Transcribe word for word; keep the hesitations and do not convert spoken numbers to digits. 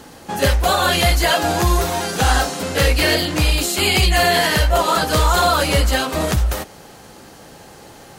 دپای جمون غم به گل میشینه با دعای جمون.